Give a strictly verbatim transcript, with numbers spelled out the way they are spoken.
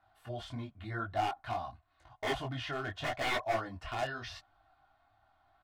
full sneak gear dot com. Also be sure to check out our entire